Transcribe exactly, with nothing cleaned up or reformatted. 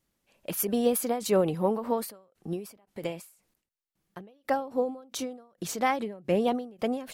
エスビーエス ラジオ日本語放送ニュースラップです。アメリカを訪問中のイスラエルのベンヤミン・ネタニヤフ